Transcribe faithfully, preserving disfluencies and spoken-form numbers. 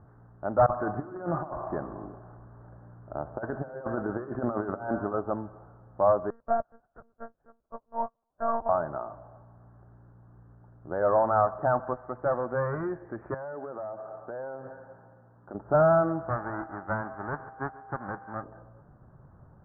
and Doctor Julian Hopkins, uh, Secretary of the Division of Evangelism for the North Carolina. They are on our campus for several days to share with us their concern for the evangelistic commitment